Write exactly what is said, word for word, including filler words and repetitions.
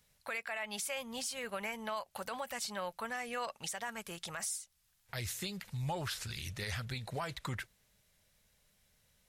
これからにせんにじゅうごねんの子どもたちの行いを見定めていきます。I think mostly they have been quite good